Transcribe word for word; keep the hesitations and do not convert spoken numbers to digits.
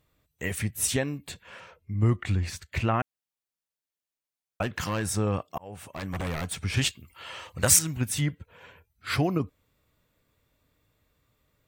effizient, möglichst klein Schaltkreise auf ein Material zu beschichten. Und das ist im Prinzip schon eine